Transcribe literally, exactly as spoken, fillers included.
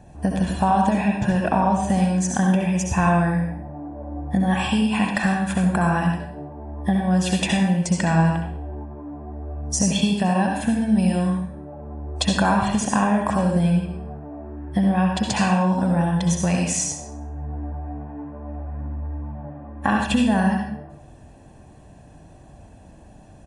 that the Father had put all things under his power, and that he had come from God and was returning to God. So he got up from the meal, took off his outer clothing, and wrapped a towel around his waist. After that,